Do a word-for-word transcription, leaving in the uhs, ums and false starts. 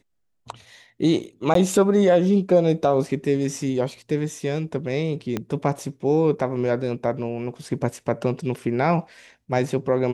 E, mas sobre a gincana e tal, que teve esse, acho que teve esse ano também, que tu participou, eu tava meio adiantado, não, não consegui participar tanto no final, mas seu programa